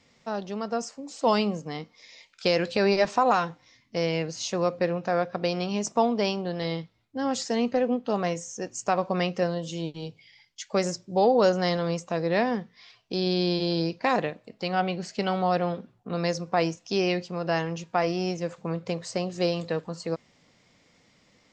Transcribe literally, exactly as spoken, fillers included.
de uma das funções, né? Que era o que eu ia falar. É, você chegou a perguntar, eu acabei nem respondendo, né? Não, acho que você nem perguntou, mas você estava comentando de, de coisas boas, né, no Instagram. E, cara, eu tenho amigos que não moram no mesmo país que eu, que mudaram de país, eu fico muito tempo sem ver, então eu consigo